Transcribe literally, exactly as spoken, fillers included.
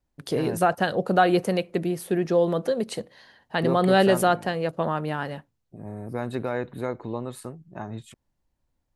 Ki Evet. zaten o kadar yetenekli bir sürücü olmadığım için hani Yok yok, manuelle sen zaten yapamam yani. e, bence gayet güzel kullanırsın. Yani hiç